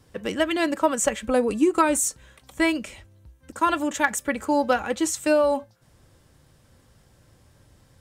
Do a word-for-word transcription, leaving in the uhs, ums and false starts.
But let me know in the comments section below what you guys think. The carnival track's pretty cool, but I just feel